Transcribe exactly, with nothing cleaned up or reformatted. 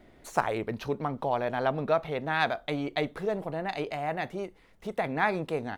ใส่เป็นชุดมังกรเลยนะแล้วมึงก็เพ้นหน้าแบบไอ้ไอ้เพื่อนคนนั้นน่ะไอ้แอนน่ะที่ที่แต่งหน้าเก่งๆอ่ะ